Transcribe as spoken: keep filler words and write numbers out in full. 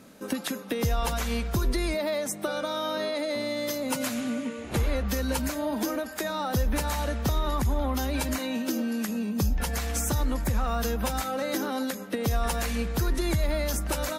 छुट्टिया कुछ इस तरह ए दिल नू हुण प्यार व्यार तां होना ही नहीं, सानू प्यार वाले हाँ लुटिया कुछ इस तरह।